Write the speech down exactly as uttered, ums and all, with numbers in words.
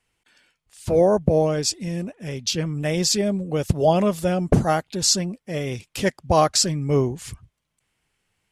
Four boys in a gymnasium with one of them practicing a kickboxing move.